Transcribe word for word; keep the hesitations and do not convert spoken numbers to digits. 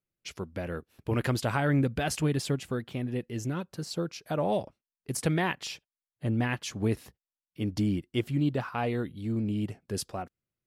for better. But when it comes to hiring, the best way to search for a candidate is not to search at all. It's to match and match with Indeed. If you need to hire, you need this platform.